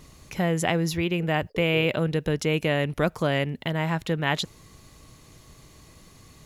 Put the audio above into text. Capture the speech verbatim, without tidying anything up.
because I was reading that they owned a bodega in Brooklyn, and I have to imagine